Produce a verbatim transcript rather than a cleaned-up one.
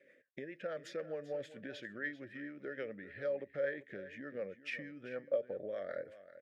Anytime someone wants to disagree with you, they're going to be hell to pay because you're going to chew them up alive.